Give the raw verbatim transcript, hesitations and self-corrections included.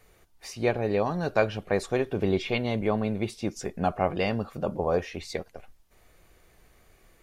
В Сьерра-Леоне также происходит увеличение объема инвестиций, направляемых в добывающий сектор.